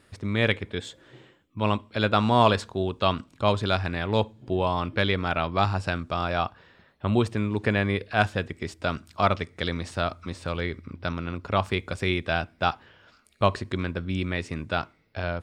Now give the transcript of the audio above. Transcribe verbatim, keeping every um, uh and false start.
merkitys. Me ollaan, eletään maaliskuuta, kausi lähenee loppuaan, pelimäärä on vähäisempää ja, ja muistin lukeneeni Athleticista artikkeli, missä, missä oli tämmöinen grafiikka siitä, että kaksikymmentä viimeisintä äh,